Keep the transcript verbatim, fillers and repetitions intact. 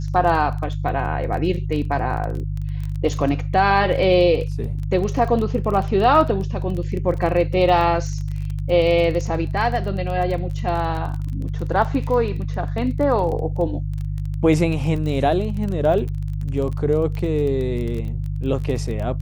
para, pues, para evadirte y para desconectar. Eh, sí. ¿Te gusta conducir por la ciudad o te gusta conducir por carreteras eh, deshabitadas, donde no haya mucha, mucho tráfico y mucha gente, o, o cómo? Pues en general, en general, yo creo que lo que sea,